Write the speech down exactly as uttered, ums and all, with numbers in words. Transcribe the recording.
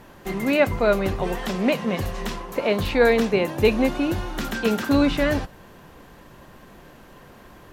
reaffirming our commitment to ensuring their dignity, inclusion,